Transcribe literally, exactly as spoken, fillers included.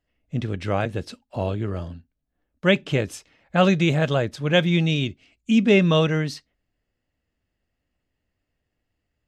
into a drive that's all your own. Brake kits, L E D headlights, whatever you need, eBay Motors.